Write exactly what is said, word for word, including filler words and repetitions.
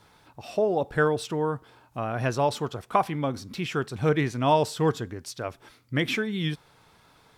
a whole apparel store. Uh, it has all sorts of coffee mugs and t-shirts and hoodies and all sorts of good stuff. Make sure you use